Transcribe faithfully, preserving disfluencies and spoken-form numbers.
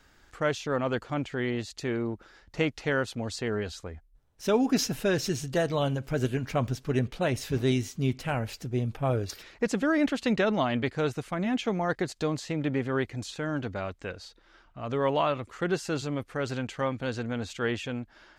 pressure on other countries to take tariffs more seriously. So August the first is the deadline that President Trump has put in place for these new tariffs to be imposed. It's a very interesting deadline because the financial markets don't seem to be very concerned about this. Uh, there are a lot of criticism of President Trump and his administration.